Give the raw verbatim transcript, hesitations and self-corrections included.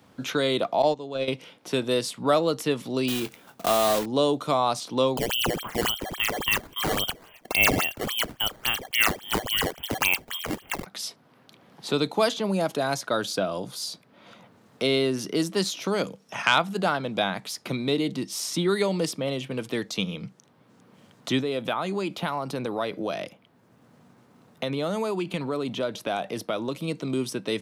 trade all the way to this relatively uh, low cost, low So the question we have to ask ourselves is, is this true? Have the Diamondbacks committed to serial mismanagement of their team? Do they evaluate talent in the right way? And the only way we can really judge that is by looking at the moves that they've